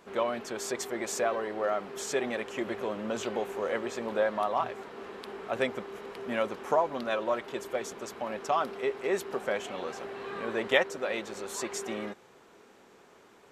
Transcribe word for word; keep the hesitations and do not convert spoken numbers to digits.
Going to a six-figure salary where I'm sitting at a cubicle and miserable for every single day of my life. I think the, you know, the problem that a lot of kids face at this point in time, it is professionalism. You know, they get to the ages of sixteen.